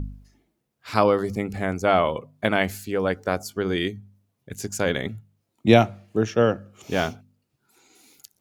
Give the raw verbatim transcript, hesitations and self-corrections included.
how everything pans out. And I feel like that's really, it's exciting. Yeah, for sure. Yeah.